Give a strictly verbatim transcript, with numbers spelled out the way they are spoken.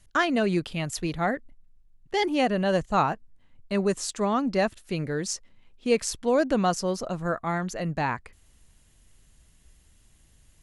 "I know you can, sweetheart." Then he had another thought, and with strong, deft fingers, he explored the muscles of her arms and back.